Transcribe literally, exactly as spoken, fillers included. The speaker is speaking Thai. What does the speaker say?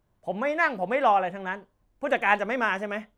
ผมไม่นั่งผมไม่รออะไรทั้งนั้นผู้จัดการจะไม่มาใช่ไหม